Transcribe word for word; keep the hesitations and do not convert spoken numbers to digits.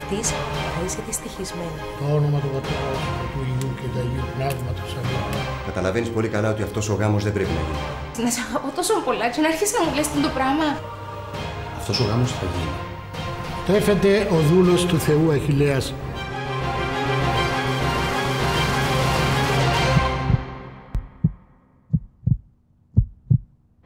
Της θα είσαι δυστυχισμένη. Το όνομα του Πατρός, του Υιού και του Αγίου Πνεύματος. Αμήν. Καταλαβαίνεις πολύ καλά ότι αυτός ο γάμος δεν πρέπει να γίνει. Να σε αγαπώ τόσο πολλά και να αρχίσεις να μου λες το πράγμα. Αυτός ο γάμος θα γίνει. Τρέφεται ο δούλος του Θεού Αχιλλέας.